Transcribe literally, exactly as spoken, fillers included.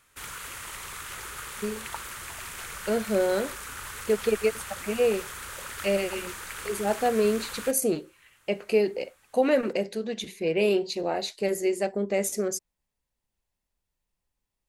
Aham. Que eu queria saber é exatamente, tipo assim, é porque é, como é, é tudo diferente, eu acho que às vezes acontece umas